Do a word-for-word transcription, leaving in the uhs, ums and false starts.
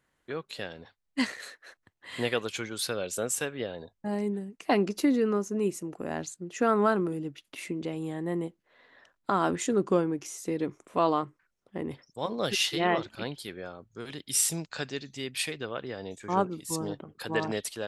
Yok yani. Ne kadar çocuğu seversen sev yani. Aynen. Kanka çocuğun olsa ne isim koyarsın? Şu an var mı öyle bir düşüncen yani hani abi şunu koymak isterim falan. Hani Valla şey var yani kanki ya. Böyle isim kaderi diye bir şey de var yani çocuğun abi bu ismi arada kaderini var. etkiler